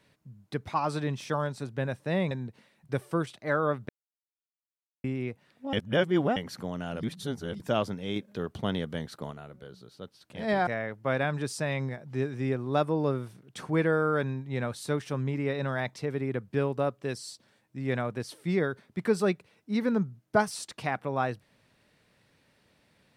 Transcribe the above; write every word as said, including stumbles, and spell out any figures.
deposit insurance has been a thing. And the first era of the every bank's going out of business. Since two thousand eight, there were plenty of banks going out of business. That's can't yeah, be. Okay, but I'm just saying the the level of Twitter and, you know, social media interactivity to build up this, you know, this fear, because like even the best capitalized